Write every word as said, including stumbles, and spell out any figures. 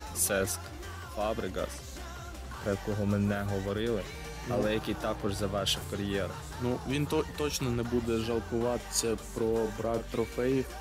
Сеск Фабрегас, про якого ми не говорили, але ну, який також завершив кар'єру. Ну, він то, точно не буде жалкуватися про брак трофеїв.